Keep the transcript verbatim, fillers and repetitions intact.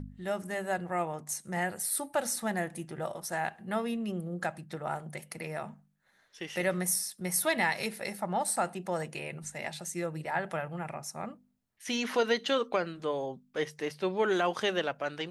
Love, Death and Robots. Me súper suena el título. O sea, no vi ningún capítulo antes, creo. Sí, sí. Pero me, s- me suena. ¿Es, es famosa? Tipo de que, no sé, haya sido viral por alguna razón. Sí, fue de hecho cuando este estuvo el auge de la pandemia.